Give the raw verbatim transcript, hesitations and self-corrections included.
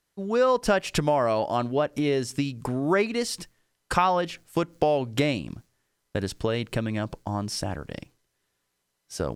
We'll touch tomorrow on what is the greatest college football game that is played coming up on Saturday. So